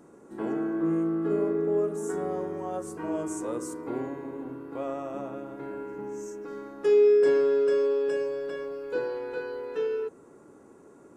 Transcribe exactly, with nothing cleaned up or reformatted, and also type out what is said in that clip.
em proporção às nossas culpas.